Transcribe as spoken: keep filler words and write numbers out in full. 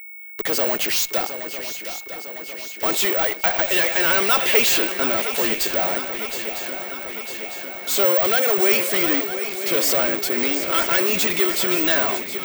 Because I want your stuff. Once you, I, I, I, and I'm not patient enough for you to die. So I'm not going to wait for you to, to assign it to me. I, I need you to give it to me now.